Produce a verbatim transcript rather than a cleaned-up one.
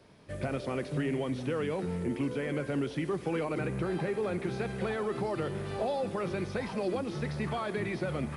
Panasonic's three in one stereo includes A M F M receiver, fully automatic turntable, and cassette player recorder, all for a sensational one sixty-five eighty-seven.